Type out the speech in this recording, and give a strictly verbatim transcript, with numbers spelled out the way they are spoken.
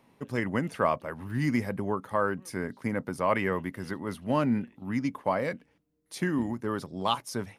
I played Winthrop, I really had to work hard to clean up his audio because it was one, really quiet, two, there was lots of